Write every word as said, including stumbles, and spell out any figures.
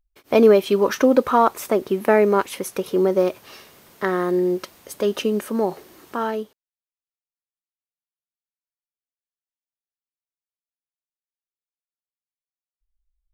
Anyway, if you watched all the parts, thank you very much for sticking with it, and stay tuned for more. Bye.